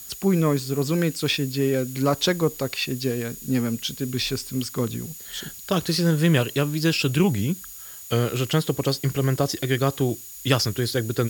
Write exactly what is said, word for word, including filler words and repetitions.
spójność, zrozumieć, co się dzieje, dlaczego tak się dzieje. Nie wiem, czy ty byś się z tym zgodził. Tak, to jest jeden wymiar. Ja widzę jeszcze drugi, że często podczas implementacji agregatu, jasne, to jest jakby ten